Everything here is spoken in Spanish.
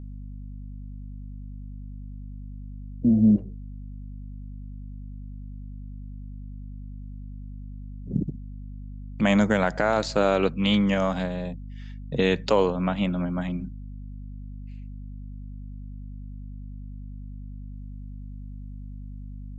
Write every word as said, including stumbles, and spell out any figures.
Ujú. Imagino que la casa, los niños, eh, eh, todo, imagino, me imagino.